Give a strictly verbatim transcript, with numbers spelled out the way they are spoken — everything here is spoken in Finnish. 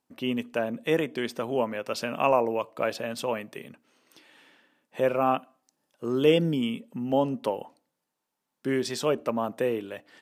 kiinnittäen erityistä huomiota sen alaluokkaiseen sointiin. Herra Lemi Monto pyysi soittamaan teille,